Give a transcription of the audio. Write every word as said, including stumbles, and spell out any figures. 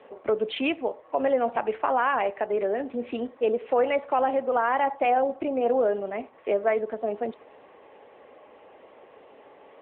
produtivo, como ele não sabe falar, é cadeirante, enfim, ele foi na escola regular até o primeiro ano, né? Fez a educação infantil.